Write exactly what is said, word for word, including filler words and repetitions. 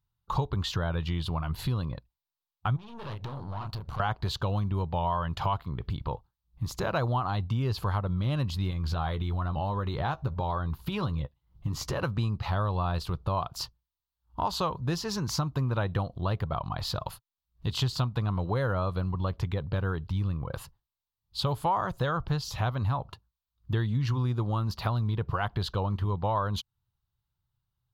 coping strategies when I'm feeling it. I mean that I don't want to practice going to a bar and talking to people. Instead, I want ideas for how to manage the anxiety when I'm already at the bar and feeling it, instead of being paralyzed with thoughts. Also, this isn't something that I don't like about myself. It's just something I'm aware of and would like to get better at dealing with. So far, therapists haven't helped. They're usually the ones telling me to practice going to a bar and